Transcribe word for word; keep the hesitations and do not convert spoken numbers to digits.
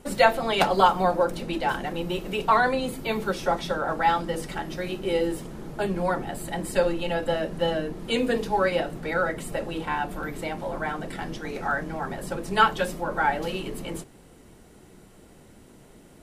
There's definitely a lot more work to be done. I mean, the, the Army's infrastructure around this country is enormous. And so, you know, the, the inventory of barracks that we have, for example, around the country are enormous. So it's not just Fort Riley, it's, it's